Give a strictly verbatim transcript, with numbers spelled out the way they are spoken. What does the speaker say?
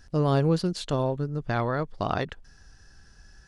The line was installed and the power applied.